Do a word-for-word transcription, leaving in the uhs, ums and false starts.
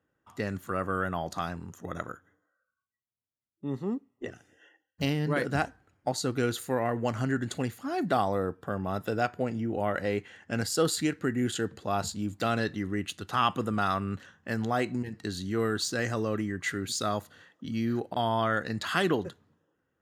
in forever and all time for whatever. Mm-hmm. Yeah. And right. that also goes for our one hundred twenty-five dollars per month. At that point, you are a an associate producer plus. You've done it. You've reached the top of the mountain. Enlightenment is yours. Say hello to your true self. You are entitled